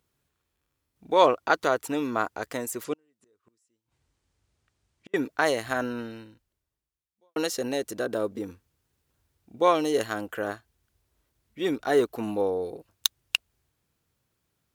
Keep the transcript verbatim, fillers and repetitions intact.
Ball atɔ atsena mu ma akansifo no ridzi ahrusi. Wim ayɛ hann. Ball no hyɛ net dadaw bi mu. Ball no yɛ hankra. Wim ayɛ kumbɔɔ.